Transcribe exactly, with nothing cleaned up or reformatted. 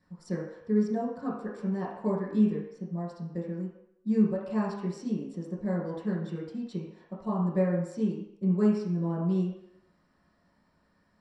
"Oh, sir, there is no comfort from that quarter either," said Marston bitterly. "You but cast your seeds, as the parable terms your teaching, upon the barren sea, in wasting them on me."